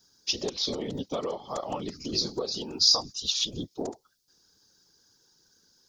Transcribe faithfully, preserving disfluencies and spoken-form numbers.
fidèle se réunit alors en l'église voisine Santi Filippo.